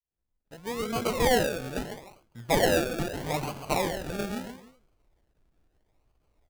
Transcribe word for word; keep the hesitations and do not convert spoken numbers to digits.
And we remember all, both on the